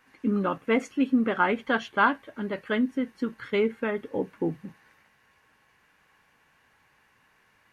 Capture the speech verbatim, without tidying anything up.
Im nordwestlichen Bereich der Stadt, an der Grenze zu Krefeld-Oppum.